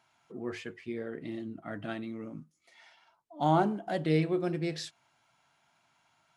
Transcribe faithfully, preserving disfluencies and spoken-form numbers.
worship here in our dining room. On a day we're going to be